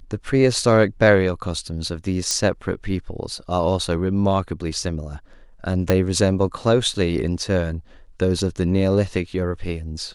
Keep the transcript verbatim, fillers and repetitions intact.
The prehistoric burial customs of these separate peoples are also remarkably similar, and they resemble closely in turn those of the Neolithic Europeans.